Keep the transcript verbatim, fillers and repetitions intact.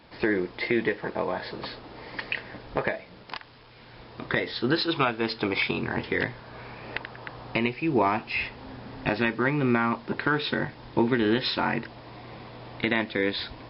through two different O Ss. Okay. Okay, so this is my Vista machine right here. And if you watch, as I bring the mount, the cursor, over to this side, it enters